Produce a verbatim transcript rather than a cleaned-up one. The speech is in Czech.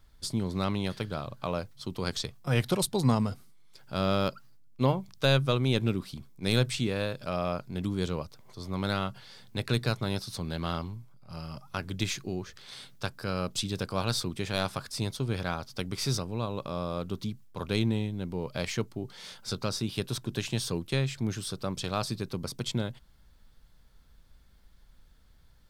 trestní oznámení a tak dále, ale jsou to hackři. A jak to rozpoznáme? Uh, no, to je velmi jednoduchý. Nejlepší je uh, nedůvěřovat. To znamená neklikat na něco, co nemám, a když už, tak uh, přijde takováhle soutěž a já fakt chci něco vyhrát, tak bych si zavolal uh, do té prodejny nebo e-shopu a zeptal se jich, je to skutečně soutěž, můžu se tam přihlásit, je to bezpečné?